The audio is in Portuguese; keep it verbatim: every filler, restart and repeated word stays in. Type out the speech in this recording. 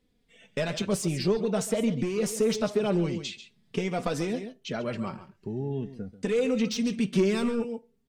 Era tipo assim, jogo da Série B, sexta-feira à noite. Quem vai fazer? Thiago Asmar. Puta. Treino de time pequeno,